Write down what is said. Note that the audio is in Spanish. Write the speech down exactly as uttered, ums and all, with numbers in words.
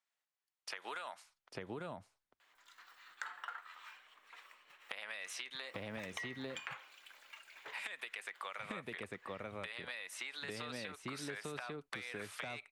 ¿Seguro? ¿Seguro? Déjeme decirle... Déjeme decirle... de que se corre rápido. De que se corre rápido. Déjeme decirle, Déjeme socio, decirle, que usted socio, está que usted está